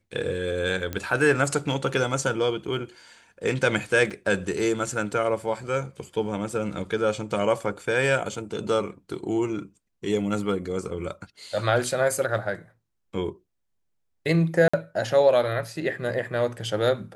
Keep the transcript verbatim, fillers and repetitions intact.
آه، بتحدد لنفسك نقطة كده مثلا، اللي هو بتقول انت محتاج قد ايه مثلا تعرف واحدة تخطبها مثلا او كده، عشان تعرفها كفاية عشان تقدر تقول هي مناسبة للجواز او لا. طب معلش انا عايز اسالك على حاجه. أوه. امتى اشاور على نفسي؟ احنا احنا وقت كشباب